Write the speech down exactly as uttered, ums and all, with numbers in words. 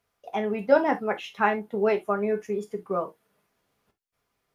and we don't have much time to wait for new trees to grow.